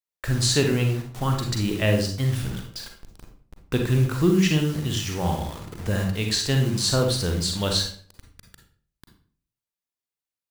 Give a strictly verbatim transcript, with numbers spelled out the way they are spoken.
considering quantity as infinite. The conclusion is drawn that extended substance must